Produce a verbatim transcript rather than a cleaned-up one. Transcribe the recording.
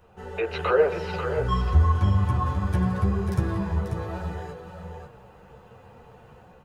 It's Chris. It's Chris.